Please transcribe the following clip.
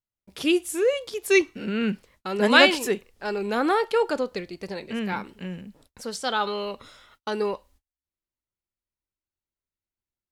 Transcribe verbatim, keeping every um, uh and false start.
きついきつい、うん、あの何がきつい？あのなな教科取ってるって言ったじゃないですか、うんうん、そしたらもうあの